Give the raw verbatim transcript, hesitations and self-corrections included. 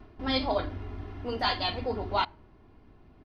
ไม่ทนมึงจ่ายแก๊ปให้กูทุกวัน